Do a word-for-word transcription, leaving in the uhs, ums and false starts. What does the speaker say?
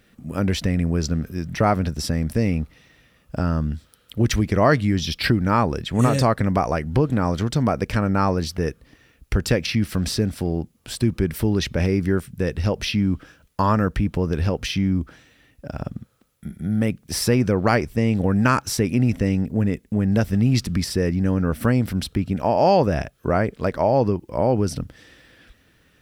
understanding, wisdom, driving to the same thing, um, which we could argue is just true knowledge. We're yeah. not talking about like book knowledge. We're talking about the kind of knowledge that protects you from sinful, stupid, foolish behavior, that helps you honor people, that helps you um, make say the right thing or not say anything when it when nothing needs to be said, you know, and refrain from speaking. All, all that, right? Like all the all wisdom.